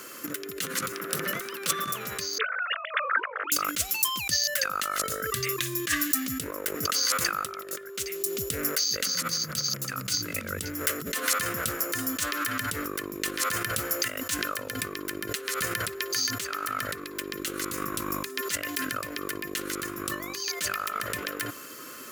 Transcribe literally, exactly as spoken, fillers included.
Techno, techno, star.